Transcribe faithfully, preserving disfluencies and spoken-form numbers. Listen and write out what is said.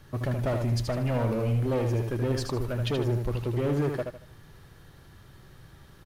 Ho cantato in spagnolo, inglese, tedesco, francese, portoghese,